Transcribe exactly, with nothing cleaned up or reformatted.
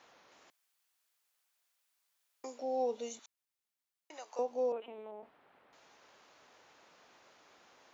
голос, Дина Гагарина.